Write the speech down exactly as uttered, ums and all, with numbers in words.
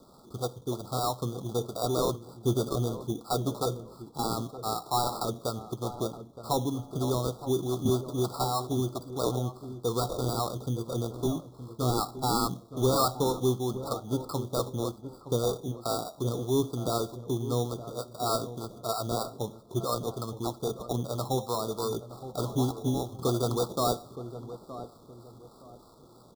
Professor Stephen Hale from the University of Adelaide, who's an energy advocate. Um, uh, I had some significant problems, to be honest, with, with, with, with Hale. He was explaining the rationale in terms of N F T. Now, um, where I thought we would take this conversation was that, uh, you know, Wilson does enormous uh, uh, amount of his own economic research on, on a whole variety of areas, and he, he's got his own website.